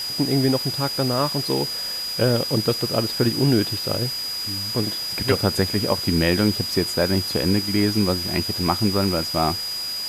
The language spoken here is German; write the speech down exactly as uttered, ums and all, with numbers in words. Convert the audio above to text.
irgendwie noch einen Tag danach und so äh, und dass das alles völlig unnötig sei. Mhm. Und es gibt ja doch tatsächlich auch die Meldung, ich habe sie jetzt leider nicht zu Ende gelesen, was ich eigentlich hätte machen sollen, weil es war